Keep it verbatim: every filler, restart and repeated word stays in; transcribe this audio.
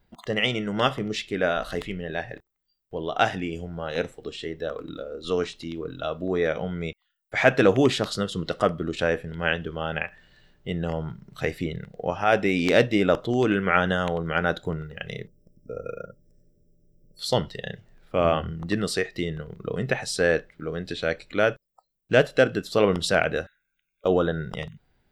مقتنعين إنه ما في مشكلة، خايفين من الأهل، والله أهلي هم يرفضوا الشيء ده، ولا زوجتي ولا أبويا أمي. فحتى لو هو الشخص نفسه متقبل وشايف إنه ما عنده مانع، إنهم خايفين، وهذا يؤدي إلى طول المعاناة، والمعاناة تكون يعني في صمت يعني. فدي نصيحتي، إنه لو أنت حسيت ولو أنت شاكك لا لا تتردد في طلب المساعدة أولا يعني.